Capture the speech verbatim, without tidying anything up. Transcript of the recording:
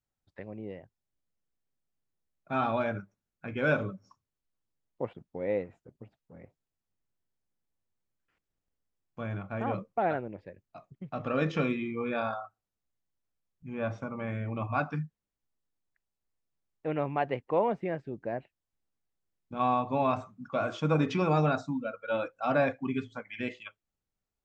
No tengo ni idea. Ah, bueno, hay que verlo. Por supuesto, por supuesto. Bueno, Ah, Jairo, va a- ganando uno cero. a- aprovecho y voy a, y voy a hacerme unos mates. Unos mates con o sin azúcar. No, ¿cómo vas? Yo de chico tomaba con azúcar, pero ahora descubrí que es un sacrilegio.